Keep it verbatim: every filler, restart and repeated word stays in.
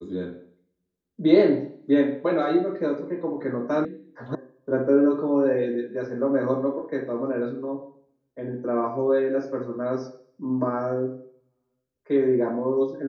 Pues bien. Bien, bien. Bueno, hay uno que otro que como que no tan, trata uno como de, de, de hacerlo mejor, ¿no? Porque de todas maneras uno en el trabajo ve las personas más que digamos